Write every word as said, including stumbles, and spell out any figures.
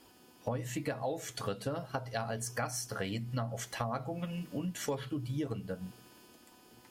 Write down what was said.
Häufige Auftritte hat er als Gastredner auf Tagungen und vor Studierenden.